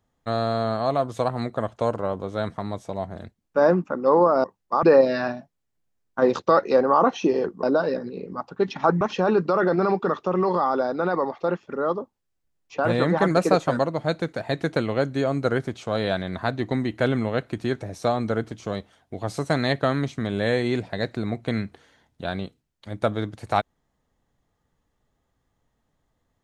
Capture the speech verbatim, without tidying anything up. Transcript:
اه آه، لا بصراحة ممكن اختار ابقى زي محمد صلاح يعني. فاهم؟ فاللي هو عبد هيختار يعني، ما اعرفش. لا يعني ما اعتقدش حد، ما اعرفش هل للدرجه ان انا ممكن اختار لغه على ان انا ابقى محترف في الرياضه. مش عارف هي لو في يمكن حد بس كده عشان فعلا. برضو حتة حتة اللغات دي اندر ريتد شوية، يعني ان حد يكون بيتكلم لغات كتير تحسها اندر ريتد شوية. وخاصة ان هي كمان مش من اللي هي ايه الحاجات اللي ممكن يعني انت بتتعلم